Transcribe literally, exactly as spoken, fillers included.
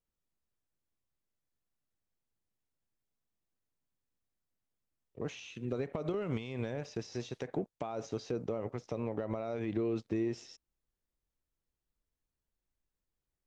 Oxe, não dá nem pra dormir, né? Você se sente até culpado se você dorme quando você tá num lugar maravilhoso desse.